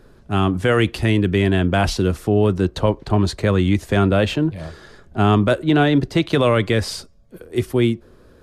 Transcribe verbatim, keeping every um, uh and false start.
Um, very keen to be an ambassador for the to- Thomas Kelly Youth Foundation. Yeah. Um, but, you know, in particular, I guess, if we